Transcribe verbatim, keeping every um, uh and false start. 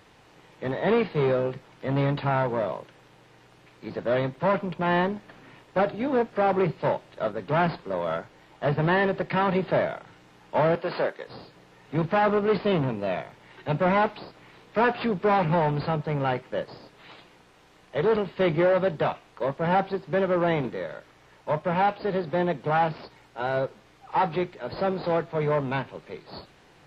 in any field in the entire world. He's a very important man, but you have probably thought of the glassblower as the man at the county fair or at the circus. You've probably seen him there, and perhaps, perhaps you've brought home something like this. A little figure of a duck, or perhaps it's been of a reindeer, or perhaps it has been a glass uh, object of some sort for your mantelpiece.